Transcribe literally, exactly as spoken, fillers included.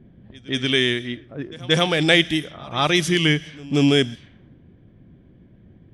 ഇതിൽ ഇദ്ദേഹം N I T R I സിയിൽ നിന്ന്